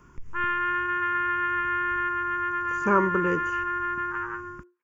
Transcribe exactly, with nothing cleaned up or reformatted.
сам блять